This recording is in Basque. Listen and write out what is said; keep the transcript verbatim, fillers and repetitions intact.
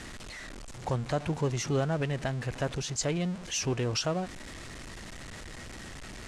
Kontatuko dizudana benetan gertatu zitzaien zure osaba